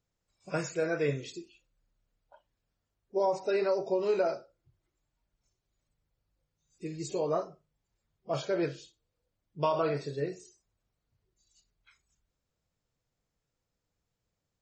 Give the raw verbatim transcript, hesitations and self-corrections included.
bahislerine değinmiştik. Bu hafta yine o konuyla ilgisi olan başka bir baba geçeceğiz.